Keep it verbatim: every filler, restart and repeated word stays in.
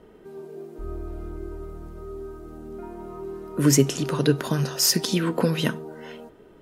Vous êtes libre de prendre ce qui vous convient